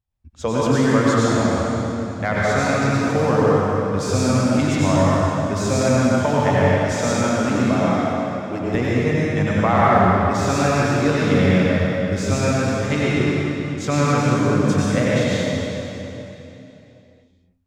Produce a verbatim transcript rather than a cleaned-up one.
So let's read verse one. Now the sons of Korah, the son of Izhar, the son of Kohath, the son of Levi, with Dathan and Abiram, the sons of Eliab, the sons of Caleb, sons of Teresh,